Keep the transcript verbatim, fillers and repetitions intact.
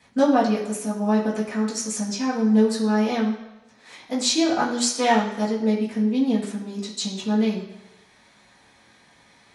Nobody at the Savoy but the Countess de Santiago knows who I am, and she'll understand that it may be convenient for me to change my name.